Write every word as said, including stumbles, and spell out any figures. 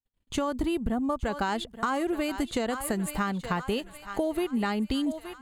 ચૌધરી બ્રહ્મપ્રકાશ આયુર્વેદ ચરક સંસ્થાન ખાતે Covid nineteen